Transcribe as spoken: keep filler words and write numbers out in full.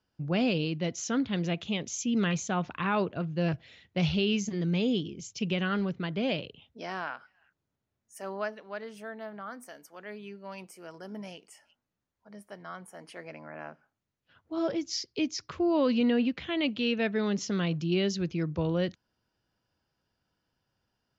way that sometimes I can't see myself out of the the haze and the maze to get on with my day. Yeah. So what what is your no nonsense? What are you going to eliminate? What is the nonsense you're getting rid of? Well, it's it's cool. You know, you kind of gave everyone some ideas with your bullet.